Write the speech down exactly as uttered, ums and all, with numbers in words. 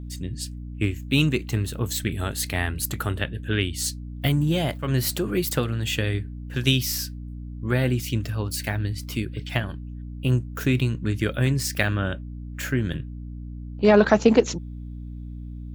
listeners who've been victims of sweetheart scams to contact the police. And yet, from the stories told on the show, police rarely seem to hold scammers to account, including with your own scammer, Truman. Yeah, look, I think it's